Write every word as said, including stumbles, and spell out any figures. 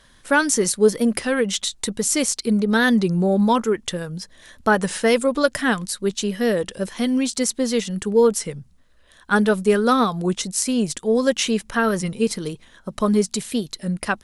Francis was encouraged to persist in demanding more moderate terms by the favourable accounts which he heard of Henry's disposition towards him, and of the alarm which had seized all the chief powers in Italy upon his defeat and cap